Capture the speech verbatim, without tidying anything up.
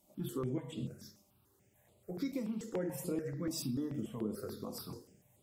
de suas rotinas. O que, que a gente pode extrair de conhecimento sobre essa situação?